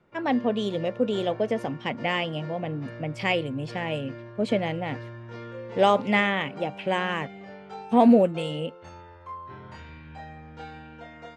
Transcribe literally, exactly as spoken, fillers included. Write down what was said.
ถ้ามันพอดีหรือไม่พอดีเราก็จะสัมผัสได้ไงว่ามันมันใช่หรือไม่ใช่ เพราะฉะนั้นน่ะ รอบหน้าอย่าพลาดข้อมูลนี้